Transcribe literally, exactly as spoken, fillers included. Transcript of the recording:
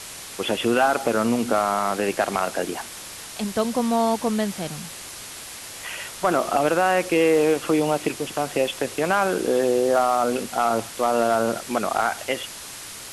Pois axudar, pero nunca dedicarme á alcaldía. Entón, como convenceron? Bueno, a verdade é que foi unha circunstancia excepcional. eh, a, a actual, bueno, a, es,